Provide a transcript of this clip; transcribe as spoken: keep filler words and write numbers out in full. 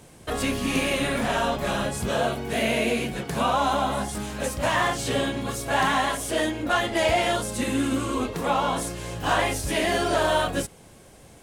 To hear how God's love paid the cost, as passion was fastened by nails to a cross, I still love the